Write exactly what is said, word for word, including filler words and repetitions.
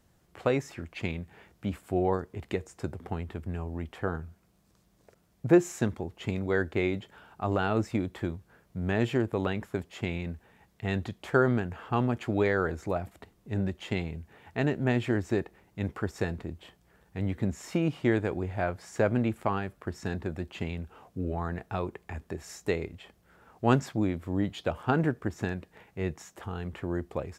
place your chain before it gets to the point of no return. This simple chain wear gauge allows you to measure the length of chain and determine how much wear is left in the chain, and it measures it in percentage. And you can see here that we have seventy-five percent of the chain worn out at this stage. Once we've reached one hundred percent, it's time to replace.